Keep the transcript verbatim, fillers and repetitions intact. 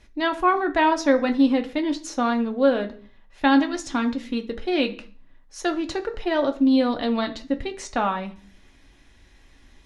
Now Farmer Bowser, when he had finished sawing the wood, found it was time to feed the pig. So he took a pail of meal and went to the pigsty.